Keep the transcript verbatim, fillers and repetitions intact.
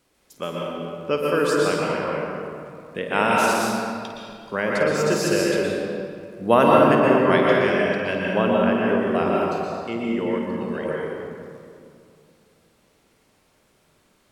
them the first time. They asked, "Grant us to sit, one at your right hand and one at your left, in your glory."